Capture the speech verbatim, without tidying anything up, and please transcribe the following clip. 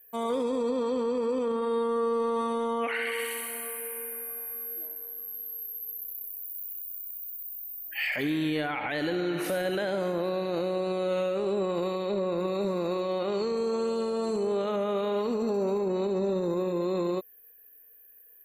حي على الفلاح